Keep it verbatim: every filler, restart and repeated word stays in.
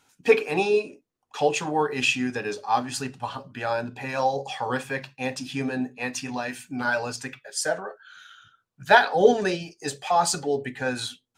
pick any culture war issue that is obviously beyond the pale, horrific, anti-human, anti-life, nihilistic, et cetera. That only is possible because